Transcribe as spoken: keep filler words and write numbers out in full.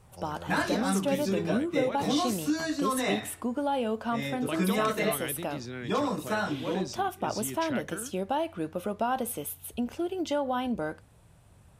Bot has demonstrated the new robot Shimmy at this week's Google I O conference in San Francisco. ToughBot was founded this year by a group of roboticists, including Joe Weinberg,